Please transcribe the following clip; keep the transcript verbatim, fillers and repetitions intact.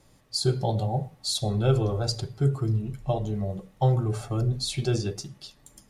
Cependant, son œuvre reste peu connue hors du monde anglophone sud-asiatique.